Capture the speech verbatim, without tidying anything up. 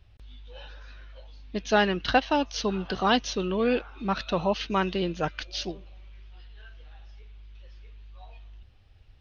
Mit seinem Treffer zum drei zu null machte Hoffmann den Sack zu.